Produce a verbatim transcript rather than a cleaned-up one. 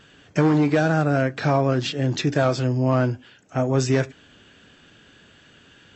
And when you got out of college in two thousand one, uh, was the F